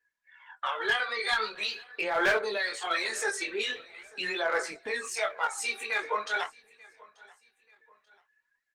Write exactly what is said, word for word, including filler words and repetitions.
Hablar de Gandhi es hablar de la desobediencia civil y de la resistencia pacífica en contra de la